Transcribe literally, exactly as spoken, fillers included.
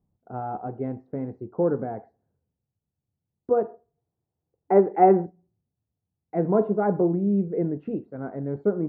uh, against fantasy quarterbacks. But as as as much as I believe in the Chiefs, and, I, and there's certainly